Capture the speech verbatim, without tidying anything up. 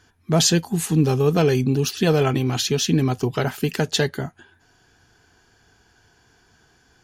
Va ser cofundador de la indústria de l'animació cinematogràfica txeca.